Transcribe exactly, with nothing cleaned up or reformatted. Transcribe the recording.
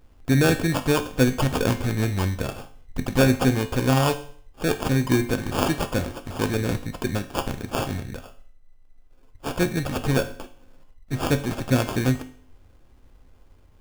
United States Politics Opinion Wonder. The debate in the live, that's so good that the sister is the United States Politics Wonder. Statement is clear, except it's the casting.